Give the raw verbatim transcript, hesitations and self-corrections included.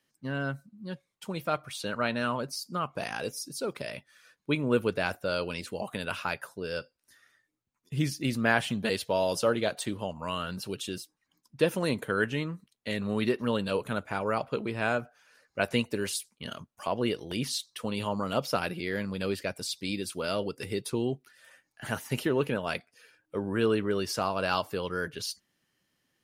uh, you know, twenty-five percent right now. It's not bad. It's it's okay. We can live with that though. When he's walking at a high clip, he's he's mashing baseballs. Already got two home runs, which is definitely encouraging. And when we didn't really know what kind of power output we have, but I think there's, you know, probably at least twenty home run upside here. And we know he's got the speed as well with the hit tool. And I think you're looking at like a really, really solid outfielder, just